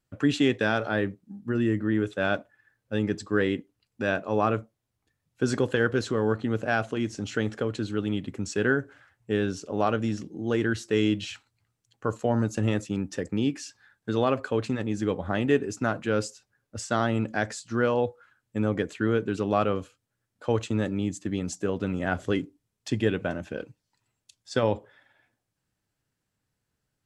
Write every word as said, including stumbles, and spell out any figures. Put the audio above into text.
appreciate that. I really agree with that. I think it's great that a lot of physical therapists who are working with athletes and strength coaches really need to consider is a lot of these later stage performance enhancing techniques. There's a lot of coaching that needs to go behind it. It's not just assign X drill and they'll get through it. There's a lot of coaching that needs to be instilled in the athlete to get a benefit. So